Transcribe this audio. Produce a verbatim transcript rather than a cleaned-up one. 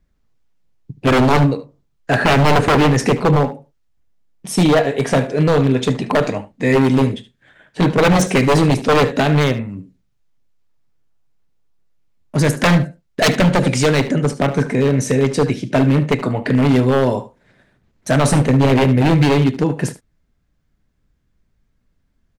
Pero no, no- ajá, no le fue bien. Es que como, sí, ya, exacto, no, en el ochenta y cuatro de David Lynch. O sea, el problema es que es una historia tan, em, o sea, es tan, hay tanta ficción, hay tantas partes que deben ser hechas digitalmente, como que no llegó, o sea, no se entendía bien. Me vi un video en YouTube que es